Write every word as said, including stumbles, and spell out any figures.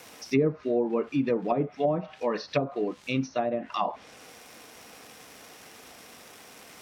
therefore were either whitewashed or stuccoed inside and out.